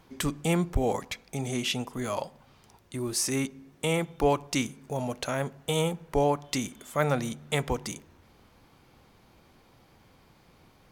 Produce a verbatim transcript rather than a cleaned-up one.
To import in Haitian Creole, you will say importer. One more time, importer. Finally, importer.